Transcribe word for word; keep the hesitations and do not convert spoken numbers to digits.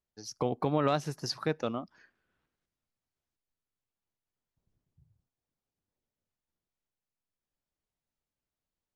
Es ¿Cómo, cómo lo hace este sujeto, no?